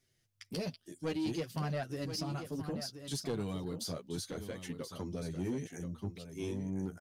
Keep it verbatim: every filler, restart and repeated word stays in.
Yeah. Where do you get find out and sign up for the course? Just go to our website, blue sky factory dot com dot a u, and book in